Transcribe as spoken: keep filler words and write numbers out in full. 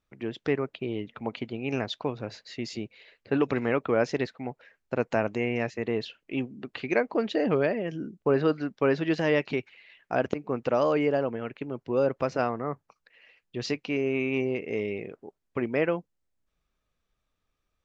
Yo espero a que como que lleguen las cosas, sí, sí. Entonces lo primero que voy a hacer es como tratar de hacer eso. Y qué gran consejo, ¿eh? El- Por eso, por eso yo sabía que haberte encontrado hoy era lo mejor que me pudo haber pasado, ¿no? Yo sé que eh, primero